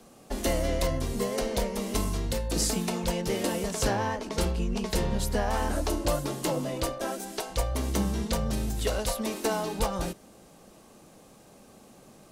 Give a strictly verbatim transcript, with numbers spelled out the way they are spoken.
Sim, uende ayasari begini fenusta. Aku bodoh komentas. Just me kawan.